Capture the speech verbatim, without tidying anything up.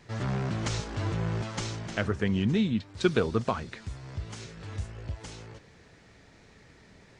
Everything you need to build a bike.